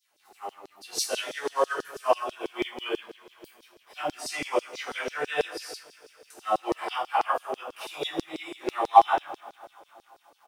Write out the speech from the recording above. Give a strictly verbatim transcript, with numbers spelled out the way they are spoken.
Just that your word thought that we would come to see what a treasure is, uh, Lord, how powerful it can be in our lives.